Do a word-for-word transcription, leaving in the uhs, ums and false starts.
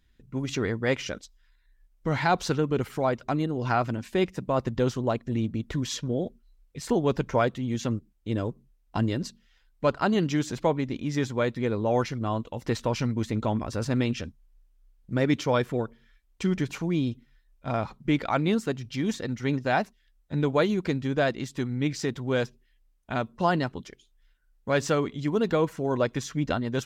boost your erections. Perhaps a little bit of fried onion will have an effect, but the dose will likely be too small. It's still worth a try to use some, you know, onions. But onion juice is probably the easiest way to get a large amount of testosterone-boosting compounds, as I mentioned. Maybe try for two to three uh, big onions that you juice and drink that. And the way you can do that is to mix it with uh, pineapple juice, right? So you want to go for like the sweet onion. There's